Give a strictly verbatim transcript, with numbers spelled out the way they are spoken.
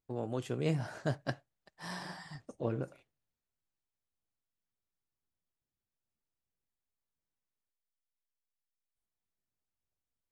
como mucho miedo. O lo-